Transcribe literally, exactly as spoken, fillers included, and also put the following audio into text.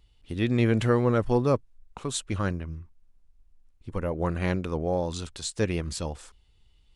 He didn't even turn when I pulled up, close behind him. He put out one hand to the wall as if to steady himself.